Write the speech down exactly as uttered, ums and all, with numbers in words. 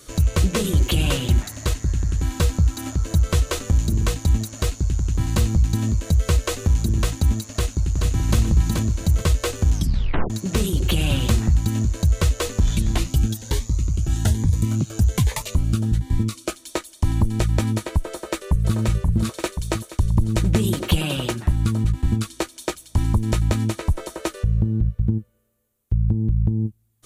Beat Game. Beat Game. Beat Game.